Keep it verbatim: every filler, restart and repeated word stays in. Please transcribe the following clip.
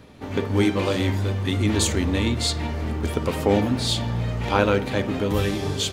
But we believe that the industry needs, with the performance, payload capability,